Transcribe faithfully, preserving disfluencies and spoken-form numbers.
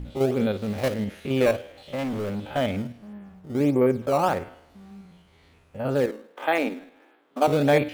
organism having fear, anger and pain, we would die. You know, the pain, Mother Nature